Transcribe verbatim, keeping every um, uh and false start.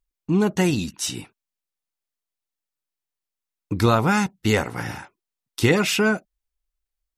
На Таити. Глава первая. Кеша